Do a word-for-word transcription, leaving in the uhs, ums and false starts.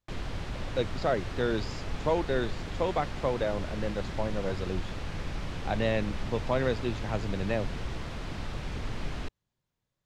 like sorry, there's throw there's throwback, throwdown, and then there's final resolution, and then but final resolution hasn't been announced.